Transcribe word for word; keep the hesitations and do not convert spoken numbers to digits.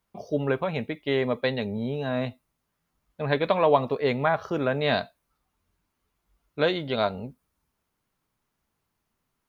คุมเลยเพราะเห็นพี่เกมาเป็นอย่างนี้ไงยังไงก็ต้องระวังตัวเองมากขึ้นแล้วเนี่ยแล้วอีกอย่าง